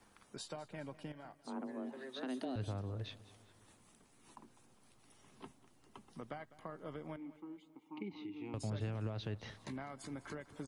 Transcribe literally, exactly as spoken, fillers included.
The stock handle came out. Zároveň. The back part of it went first. The front part. And now it's in the correct position.